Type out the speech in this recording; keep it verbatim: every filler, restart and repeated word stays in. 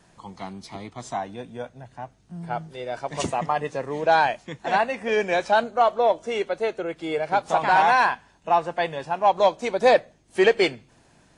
ของการใช้ภาษาเยอะๆนะครับครับนี่นะครับก็สามารถที่จะรู้ได้อันนั้นนี่คือเหนือชั้นรอบโลกที่ประเทศตุรกีนะครับสัปดาห์หน้าเราจะไปเหนือชั้นรอบโลกที่ประเทศฟิลิปปินส์